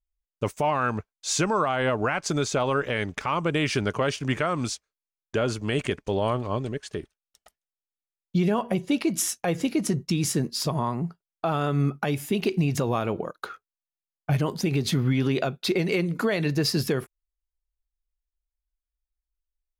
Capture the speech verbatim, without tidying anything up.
The Farm, Cimmeriah, Rats in the Cellar, and Combination. The question becomes, does Make It belong on the mixtape? You know, I think it's I think it's a decent song. Um, I think it needs a lot of work. I don't think it's really up to, and, and granted, this is their